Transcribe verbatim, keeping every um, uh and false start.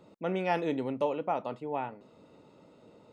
มันมีงานอื่นอยู่บนโต๊ะหรือเปล่าตอนที่วาง